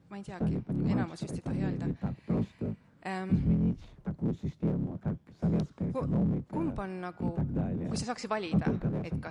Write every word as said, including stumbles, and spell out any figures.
ma ei teagi, enamus vist ei tohi öelda. Ähm, kumb on nagu, kui sa saaks valida, et kas